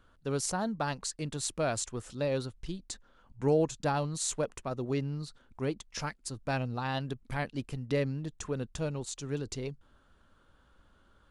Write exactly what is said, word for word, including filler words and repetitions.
There are sandbanks interspersed with layers of peat, broad downs swept by the winds, great tracts of barren land apparently condemned to an eternal sterility.